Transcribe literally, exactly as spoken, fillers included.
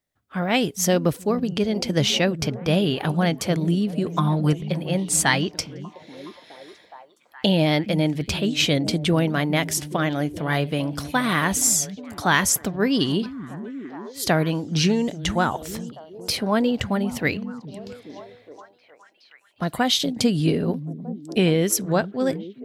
All right, so before we get into the show today, I wanted to leave you all with an insight and an invitation to join my next Finally Thriving class, Class three, starting June twelfth, twenty twenty-three. My question to you is, what will it